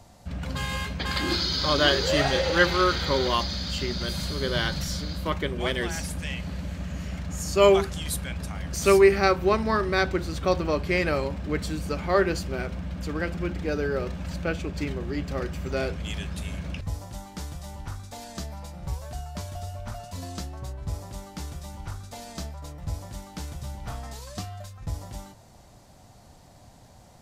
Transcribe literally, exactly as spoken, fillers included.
Oh, that achievement. River Co-op achievement. Look at that. Fucking winners. So, Fuck you, spend tires. So we have one more map, which is called the Volcano, which is the hardest map. So we're going to have to put together a special team of retards for that. We need a team.